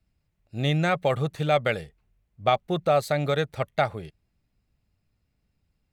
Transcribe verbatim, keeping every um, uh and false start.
ନୀନା ପଢ଼ୁଥିଲାବେଳେ, ବାପୁ ତା' ସାଙ୍ଗରେ ଥଟ୍ଟା ହୁଏ ।